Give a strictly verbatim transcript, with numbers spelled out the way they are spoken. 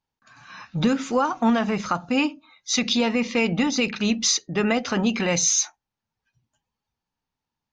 Deux fois on avait frappé, ce qui avait fait deux éclipses de maître Nicless.